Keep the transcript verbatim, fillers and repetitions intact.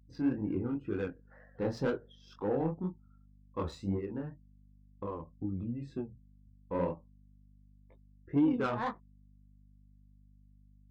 tiden i Eventyrland, der sad Skorpen og Sienna og Ulisse og Peter